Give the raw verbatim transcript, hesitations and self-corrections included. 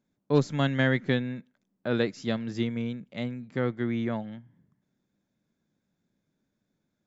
Osman Merican, Alex Yam Ziming and Gregory Yong.